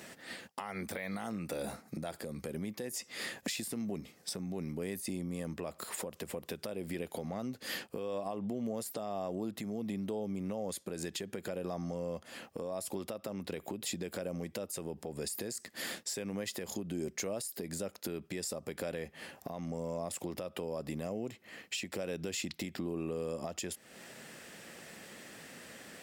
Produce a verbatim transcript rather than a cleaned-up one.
antrenantă, dacă îmi permiteți, și sunt buni, sunt buni. Băieții mie îmi plac foarte, foarte tare, vi recomand. Albumul ăsta, ultimul, din două mii nouăsprezece, pe care l-am ascultat anul trecut și de care am uitat să vă povestesc, se numește Who Do You Trust, exact piesa pe care am ascultat-o adineauri și care dă și titlul acest